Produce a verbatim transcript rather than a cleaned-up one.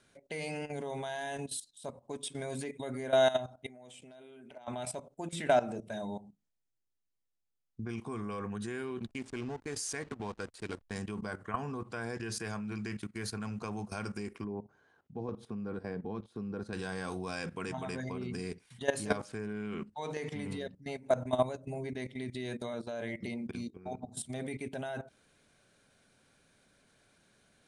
Acting, romance, सब कुछ, music वगैरह, इमोशनल ड्रामा, सब कुछ ही डाल देते हैं वो। बिल्कुल। और मुझे उनकी फिल्मों के सेट बहुत अच्छे लगते हैं, जो बैकग्राउंड होता है, जैसे हम दिल दे चुके सनम का वो घर देख लो, बहुत सुंदर है, बहुत सुंदर सजाया हुआ है, बड़े हाँ बड़े भाई, पर्दे। जैसे या फिर वो देख लीजिए, हम्म, अपनी पद्मावत मूवी देख लीजिए दो हज़ार अठारह की, बिल्कुल। वो उसमें भी कितना